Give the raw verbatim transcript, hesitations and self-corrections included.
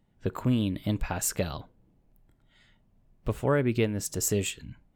the Queen, and Pascal. Before I begin this decision,